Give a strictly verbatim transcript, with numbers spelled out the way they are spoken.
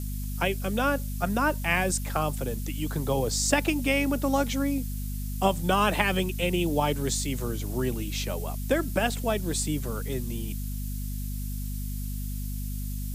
I, I'm not I'm not as confident that you can go a second game with the luxury of not having any wide receivers really show up. Their best wide receiver in the